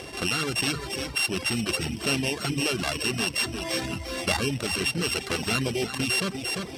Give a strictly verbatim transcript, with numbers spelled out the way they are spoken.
Polarity, switching between thermal and low lighting. The home position is a programmable preset